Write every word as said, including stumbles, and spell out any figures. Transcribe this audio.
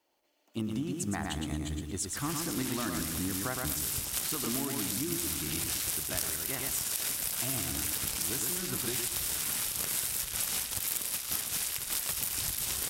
Indeed's matching engine is constantly learning from your preferences, so the more you use Indeed, the better it gets. And listeners of this